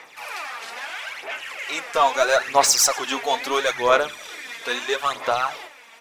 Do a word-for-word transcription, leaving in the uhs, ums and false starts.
Então, galera, nossa, sacudiu o controle agora para ele levantar.